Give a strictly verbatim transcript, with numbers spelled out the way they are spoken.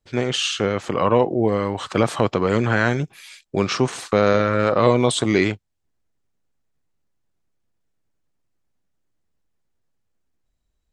نتناقش آه، في الآراء و- واختلافها وتباينها يعني، ونشوف اه آه، نصل لإيه.